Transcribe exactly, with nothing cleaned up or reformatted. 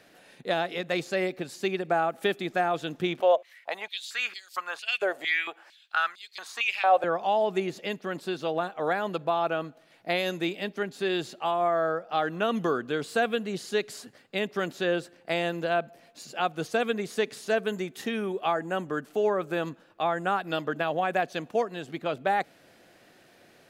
Uh, it, they say it could seat about fifty thousand people. And you can see here from this other view, um, you can see how there are all these entrances al- around the bottom, and the entrances are, are numbered. There's seventy-six entrances, and uh, of the seventy-six, seventy-two are numbered. Four of them are not numbered. Now, why that's important is because back